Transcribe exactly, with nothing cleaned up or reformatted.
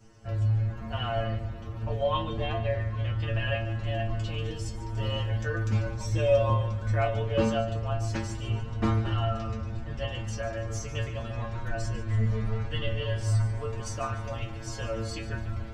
Uh, along with that, there are you know, kinematic and changes that occur. So travel goes up to one sixty, um, and then it's, uh, it's significantly more progressive than it is with the stock link. So super